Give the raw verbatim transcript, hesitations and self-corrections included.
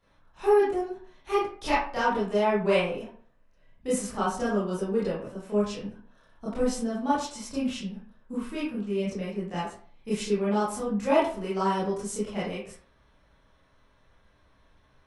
heard them, and kept out of their way. Missus Costello was a widow with a fortune, a person of much distinction, who frequently intimated that, if she were not so dreadfully liable to sick headaches,